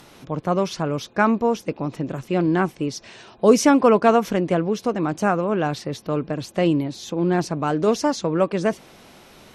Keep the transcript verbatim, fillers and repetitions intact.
portados a los campos de concentración nazis. Hoy se han colocado frente al busto de Machado las Stolpersteines, unas baldosas o bloques de